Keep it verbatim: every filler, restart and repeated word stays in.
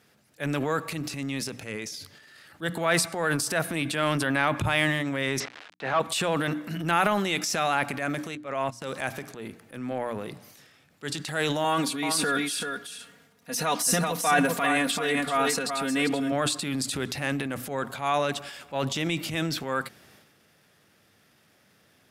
and the work continues apace. Rick Weisbord and Stephanie Jones are now pioneering ways to help children not only excel academically, but also ethically and morally. Bridget Terry Long's research, research has helped simplify the financial aid process to enable more students to attend and afford college, while Jimmy Kim's work